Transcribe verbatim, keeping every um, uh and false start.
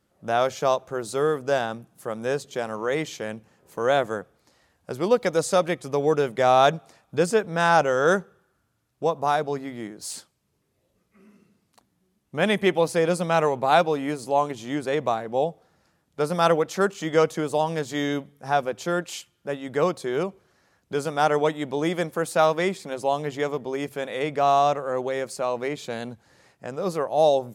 Thou shalt preserve them from this generation forever. As we look at the subject of the Word of God, does it matter what Bible you use? Many people say it doesn't matter what Bible you use as long as you use a Bible. It doesn't matter what church you go to as long as you have a church that you go to. It doesn't matter what you believe in for salvation as long as you have a belief in a God or a way of salvation. And those are all